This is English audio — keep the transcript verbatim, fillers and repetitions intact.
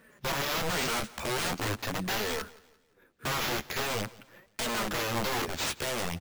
not politely to the bear, nor her tail, and her granddaughter Spain.